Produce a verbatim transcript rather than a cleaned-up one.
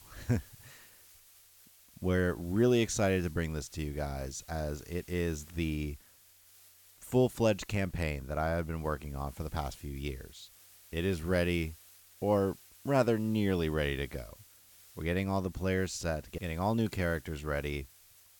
We're really excited to bring this to you guys, as it is the full-fledged campaign that I have been working on for the past few years. It is ready, or rather nearly ready to go. We're getting all the players set, getting all new characters ready,